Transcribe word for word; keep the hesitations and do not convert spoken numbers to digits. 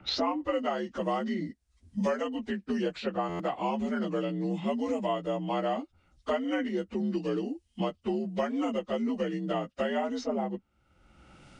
ಸಾಂಪ್ರದಾಯಿಕವಾಗಿ ಬಡಗುತಿಟ್ಟು ಯಕ್ಷಗಾನದ ಆಭರಣಗಳನ್ನು ಹಗುರವಾದ ಮರ, ಕನ್ನಡಿಯ ತುಂಡುಗಳು ಮತ್ತು ಬಣ್ಣದ ಕಲ್ಲುಗಳಿಂದ ತಯಾರಿಸಲಾಗುತ್ತದೆ.